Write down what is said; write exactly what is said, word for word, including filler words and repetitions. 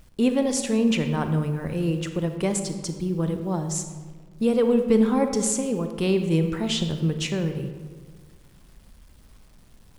Even a stranger not knowing her age would have guessed it to be what it was, yet it would have been hard to say what gave the impression of maturity.